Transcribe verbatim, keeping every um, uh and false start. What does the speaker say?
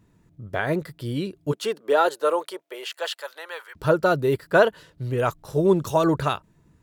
Bank की उचित ब्याज दरों की पेशकश करने में विफलता देख कर मेरा खून खौल उठा।